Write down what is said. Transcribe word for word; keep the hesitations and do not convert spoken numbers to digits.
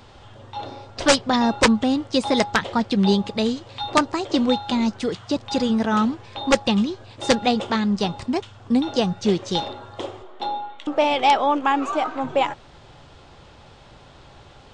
Vậy bà bầm bên chia sẻ là bạn coi chùm niên cái đấy, con tay chỉ mùi ca chuỗi chết riêng róm, một chẳng ní, sầm đen bàn dạng thất nấc, nứng dạng chừa chẹt. Bè đẹp ôn ban sẽ bầm bẹ.